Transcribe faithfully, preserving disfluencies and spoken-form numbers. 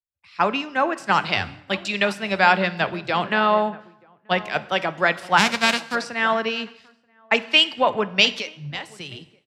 how do you know it's not him? Like, do you know something about him that we don't know? Like a, like a red flag about his personality? I think what would make it messy